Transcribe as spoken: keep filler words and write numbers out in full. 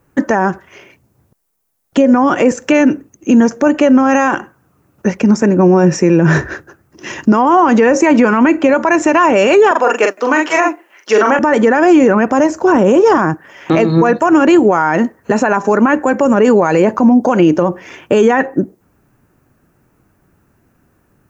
que no, es que, y no es porque no era, es que no sé ni cómo decirlo. No, yo decía, yo no me quiero parecer a ella, porque tú me quieres, yo no me pare, yo la veo, yo no me parezco a ella. Uh-huh. El cuerpo no era igual, la, o sea, la forma del cuerpo no era igual, ella es como un conito, ella